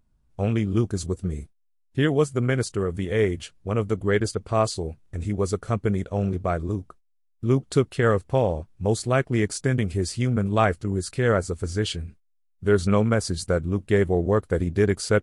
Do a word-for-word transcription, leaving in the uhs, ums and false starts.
Only Luke is with me. Here was the minister of the age, one of the greatest apostle, and he was accompanied only by Luke. Luke took care of Paul, most likely extending his human life through his care as a physician. There's no message that Luke gave or work that he did except